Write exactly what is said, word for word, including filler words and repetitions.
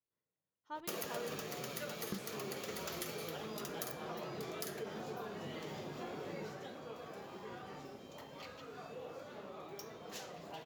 How many calories do you consume in a day?